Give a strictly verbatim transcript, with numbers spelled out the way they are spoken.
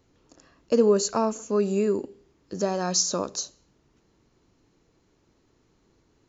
It was all for you that I thought.